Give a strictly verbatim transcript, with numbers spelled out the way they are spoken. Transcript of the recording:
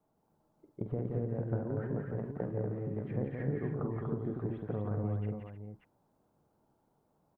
Я тебя нарочно представляю величайшее супружеское существование.